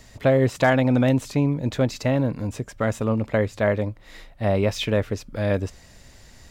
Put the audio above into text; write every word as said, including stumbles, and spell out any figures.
players starting in the men's team in twenty ten, and, and six Barcelona players starting uh, yesterday for uh, the